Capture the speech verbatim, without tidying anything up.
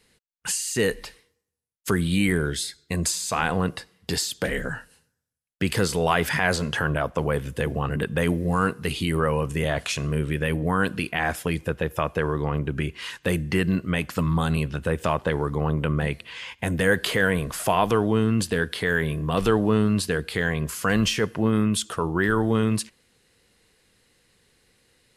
sit for years in silent despair because life hasn't turned out the way that they wanted it. They weren't the hero of the action movie. They weren't the athlete that they thought they were going to be. They didn't make the money that they thought they were going to make. And they're carrying father wounds. They're carrying mother wounds. They're carrying friendship wounds, career wounds.